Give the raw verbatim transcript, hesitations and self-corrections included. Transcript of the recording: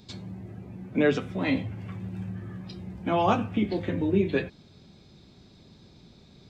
and there's a flame. Now, a lot of people can believe that